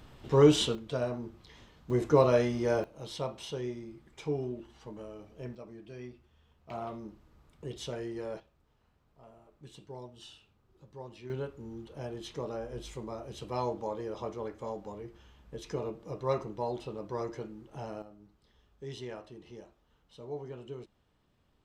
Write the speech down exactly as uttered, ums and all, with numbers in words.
Bruce, and um, we've got a, uh, a subsea tool from a M W D. Um, it's a uh, uh, it's a bronze a bronze unit, and, and it's got a it's from a it's a valve body, a hydraulic valve body. It's got a, a broken bolt and a broken um, easy out in here. So what we're going to do is